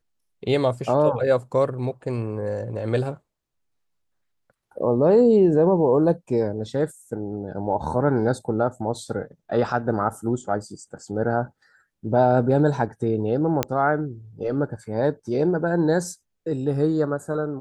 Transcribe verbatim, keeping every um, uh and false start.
ايه، ما فيش طب اه اي افكار ممكن آه، نعملها؟ والله، زي ما بقول لك انا شايف ان مؤخرا الناس كلها في مصر، اي حد معاه فلوس وعايز يستثمرها بقى بيعمل حاجتين: يا اما مطاعم، يا اما كافيهات، يا اما بقى الناس اللي هي مثلا